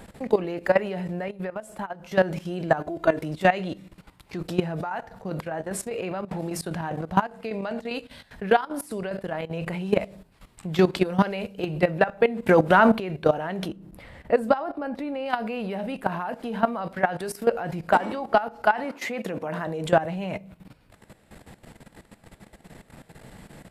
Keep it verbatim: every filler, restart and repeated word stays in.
को लेकर यह नई व्यवस्था जल्द ही लागू कर दी जाएगी, क्योंकि यह बात खुद राजस्व एवं भूमि सुधार विभाग के मंत्री राम सूरत राय ने कही है, जो कि उन्होंने एक डेवलपमेंट प्रोग्राम के दौरान की। इस बाबत मंत्री ने आगे यह भी कहा कि हम अब राजस्व अधिकारियों का कार्य क्षेत्र बढ़ाने जा रहे हैं।